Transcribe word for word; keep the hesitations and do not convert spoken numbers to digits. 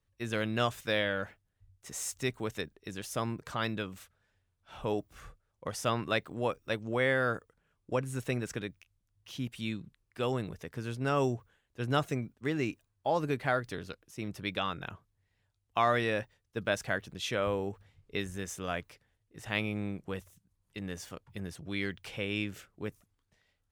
is there enough there to stick with it? Is there some kind of hope or some like what like where what is the thing that's going to keep you going with it? Because there's no there's nothing really. All the good characters are, seem to be gone now. Arya, the best character in the show, is this like is hanging with in this in this weird cave with